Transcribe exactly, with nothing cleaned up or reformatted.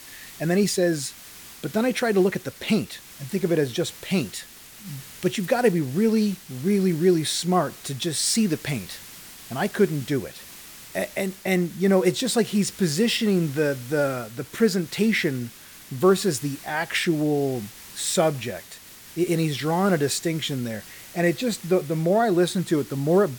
And then he says, but then I tried to look at the paint and think of it as just paint. But you've got to be really, really, really smart to just see the paint. And I couldn't do it. And, and, and you know, it's just like he's positioning the, the, the presentation versus the actual subject. And he's drawing a distinction there. And it just, the, the more I listen to it, the more it